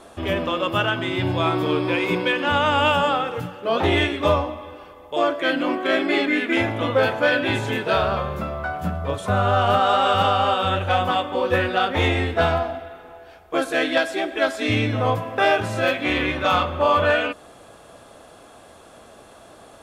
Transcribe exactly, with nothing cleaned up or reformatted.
Que todo para mí fue angustia y penar. Lo digo porque nunca en mi vivir tuve felicidad. Gozar jamás pude en la vida, pues ella siempre ha sido perseguida por él.